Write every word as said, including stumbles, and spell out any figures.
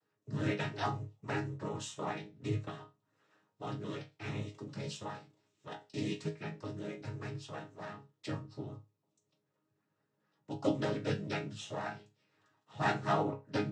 Người đàn ông mang rổ xoài đi vào. Mọi người ai cũng thấy xoài và ý thức rằng có người đang mang xoài vào trong khuôn. Một cuộc đời đến nhận xoài, hoàng hậu đừng